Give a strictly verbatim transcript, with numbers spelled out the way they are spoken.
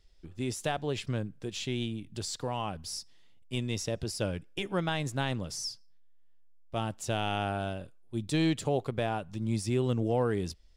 The establishment that she describes in this episode, it remains nameless. But uh, we do talk about the New Zealand Warriors.